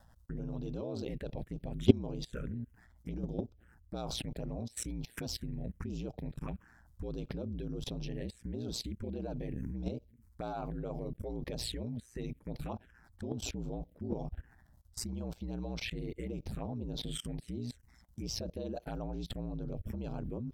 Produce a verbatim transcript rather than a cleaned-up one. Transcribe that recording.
Le nom des Doors est apporté par Jim Morrison et le groupe, par son talent, signe facilement plusieurs contrats pour des clubs de Los Angeles, mais aussi pour des labels. Mais par leur provocation, ces contrats tournent souvent court. Signant finalement chez Elektra en dix-neuf cent soixante-six, ils s'attellent à l'enregistrement de leur premier album